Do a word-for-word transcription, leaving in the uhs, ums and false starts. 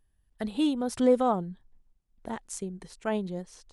and he must live on. That seemed the strangest.